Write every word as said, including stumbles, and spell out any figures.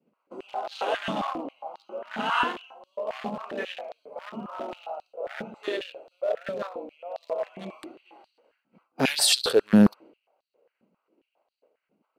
عرض شد خدمت